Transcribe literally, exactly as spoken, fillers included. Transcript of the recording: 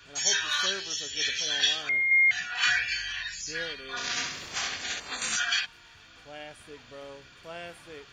And I hope the servers are good to play online. There it is. Classic, bro. Classic.